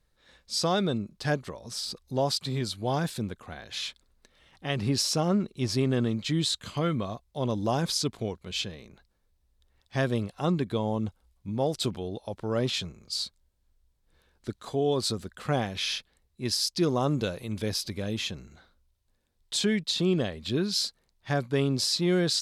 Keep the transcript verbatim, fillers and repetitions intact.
Simon Tadros lost his wife in the crash, and his son is in an induced coma on a life support machine, having undergone multiple operations. The cause of the crash is still under investigation. Two teenagers have been seriously